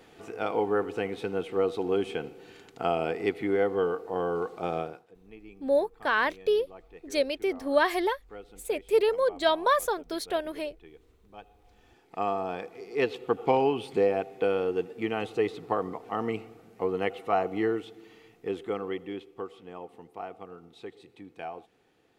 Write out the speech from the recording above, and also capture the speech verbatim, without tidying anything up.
uh, over everything that's in this resolution. Uh, if you ever are uh, needing ମୋ କାର୍ଟି ଯେମିତି ଧୁଆ ହେଲା ସେଥିରେ ମୁଁ ଜମା ସନ୍ତୁଷ୍ଟ ନୁହେଁ। Uh, it's proposed that uh, the United States Department of Army over the next five years is going to reduce personnel from five hundred sixty-two thousand